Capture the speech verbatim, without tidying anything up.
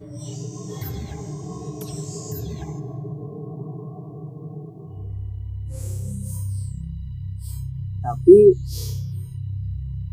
Tapi